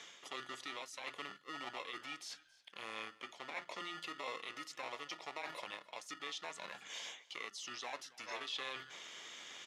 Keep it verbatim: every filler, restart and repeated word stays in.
خود گفتی باید سعی کنیم اونو با ادیت به کمک کنیم که با ادیت در واقع اینجا کمک کنه، آسیب بهش نزنه، که سوژات دیده بشه